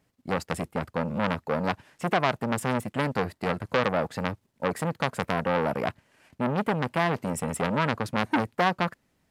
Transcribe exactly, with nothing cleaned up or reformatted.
josta sitten jatkoin Monacoon. Ja sitä varten mä sain sitten lentoyhtiöltä korvauksena, oliko se nyt kaksisataa dollaria. Niin miten mä käytin sen siellä Monacossa? Mä ajattelin, että tämä